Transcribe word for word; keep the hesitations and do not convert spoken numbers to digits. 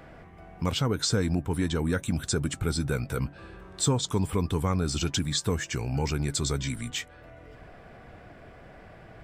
Marszałek Sejmu powiedział, jakim chce być prezydentem, co skonfrontowane z rzeczywistością może nieco zadziwić.